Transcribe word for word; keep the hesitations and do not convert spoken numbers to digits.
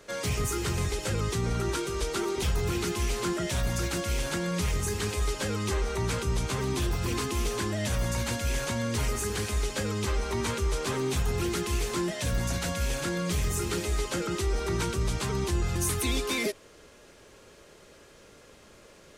Sticky.